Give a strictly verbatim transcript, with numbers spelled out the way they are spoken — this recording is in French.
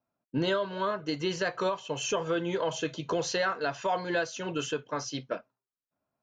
Néanmoins, des désaccords sont survenus en ce qui concerne la formulation de ce principe.